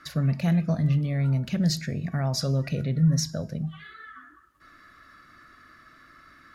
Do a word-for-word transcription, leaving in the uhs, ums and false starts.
for mechanical engineering and chemistry are also located in this building.